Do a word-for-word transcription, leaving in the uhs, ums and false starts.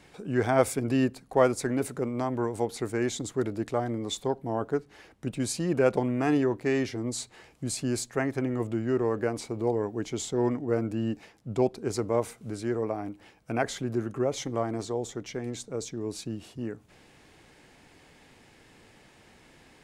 You have indeed quite a significant number of observations with a decline in the stock market, but you see that on many occasions you see a strengthening of the euro against the dollar, which is shown when the dot is above the zero line. And actually the regression line has also changed, as you will see here.